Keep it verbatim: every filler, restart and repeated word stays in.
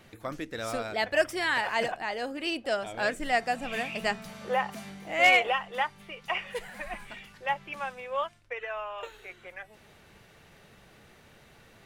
Juanpi te la va a... La próxima a, lo, a los gritos. A ver, a ver si le alcanza a poner. Ahí está. La, eh. sí, la, la, sí. Lástima mi voz, pero que, que no es...